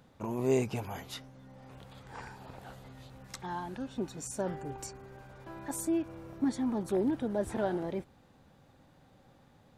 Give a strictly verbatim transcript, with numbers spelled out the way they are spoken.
Rubeke manje. Ah, ndo chintu sabuti. Asi mashamba dzo inotobatsira vanhu vari